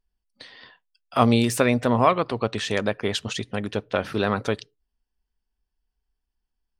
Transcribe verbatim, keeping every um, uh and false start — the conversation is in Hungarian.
Ami szerintem a hallgatókat is érdekli, és most itt megütötte a fülemet, hogy